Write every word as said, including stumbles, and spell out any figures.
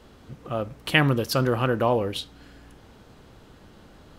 a camera that's under a hundred dollars.